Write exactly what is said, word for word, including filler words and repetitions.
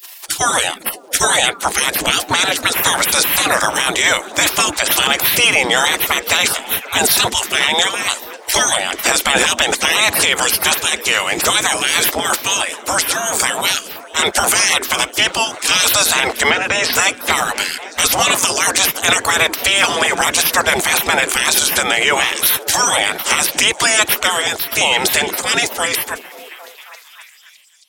Torian. Torian provides wealth management services centered around you. They focus on exceeding your expectations and simplifying your life. Torian has been helping high achievers just like you enjoy their lives more fully, preserve their wealth, and provide for the people, causes, and communities they care about. As one of the largest integrated fee-only registered investment advisors in the U S, Torian has deeply experienced teams in twenty-three